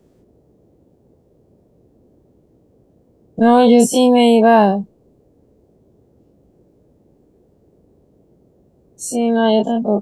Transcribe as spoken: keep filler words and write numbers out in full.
No, yo sí me iba. Sí, no, yo tampoco.